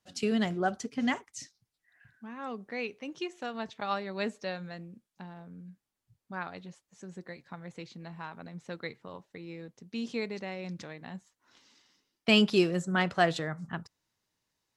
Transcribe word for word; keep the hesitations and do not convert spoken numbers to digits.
to, and I'd love to connect. Wow. Great. Thank you so much for all your wisdom. And, um, wow, I just, this was a great conversation to have. And I'm so grateful for you to be here today and join us. Thank you. It's my pleasure.